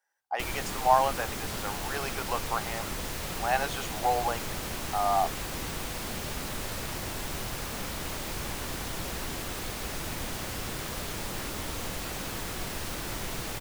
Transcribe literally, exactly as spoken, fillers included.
I think against the Marlins, I think this is a really good look for him. Atlanta's just rolling. Uh,